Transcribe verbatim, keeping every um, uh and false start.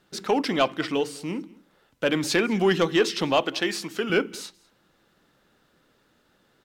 das Coaching abgeschlossen, bei demselben, wo ich auch jetzt schon war, bei Jason Phillips.